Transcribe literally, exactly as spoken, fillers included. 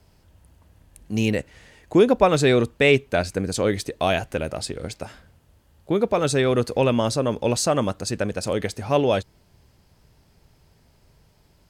niin kuinka paljon sä joudut peittämään sitä, mitä sä oikeasti ajattelet asioista? Kuinka paljon sä joudut olemaan, olla sanomatta sitä, mitä sä oikeasti haluaisit?